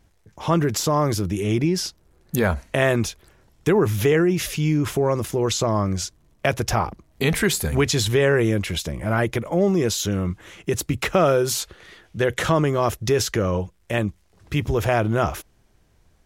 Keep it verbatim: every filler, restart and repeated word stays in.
hundred songs of the eighties. Yeah. And there were very few Four on the Floor songs at the top. Interesting. Which is very interesting. And I can only assume it's because they're coming off disco and people have had enough.